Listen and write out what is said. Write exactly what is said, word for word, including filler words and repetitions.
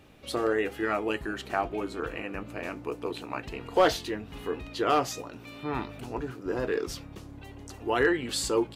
Sorry if you're not a Lakers, Cowboys, or A and M fan, but those are my team. Question from Jocelyn. Hmm, I wonder who that is. Why are you so